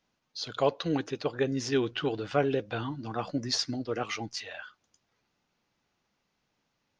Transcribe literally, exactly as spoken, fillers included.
Ce canton était organisé autour de Vals-les-Bains dans l'arrondissement de Largentière.